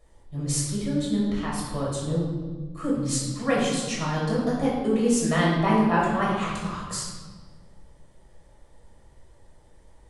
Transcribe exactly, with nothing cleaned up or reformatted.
No mosquitoes, no passports, no... Goodness gracious, child, don't let that odious man bang about my hat box.